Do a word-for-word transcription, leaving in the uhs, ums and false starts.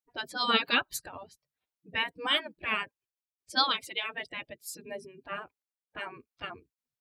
to cilvēku apskaust. Bet, manuprāt, cilvēks ir jāvērtē pēc, nezinu, tā, tām, tām